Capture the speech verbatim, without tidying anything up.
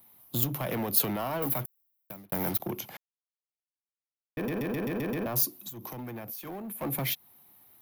super emotional und verkaufe damit dann ganz gut. Dass so Kombinationen von verschiedenen